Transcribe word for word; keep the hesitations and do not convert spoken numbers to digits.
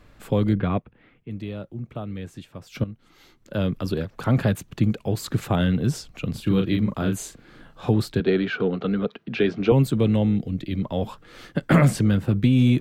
Folge gab, in der unplanmäßig fast schon, äh, also er krankheitsbedingt ausgefallen ist. Jon Stewart eben als Host der Daily Show und dann über Jason Jones übernommen und eben auch Samantha Bee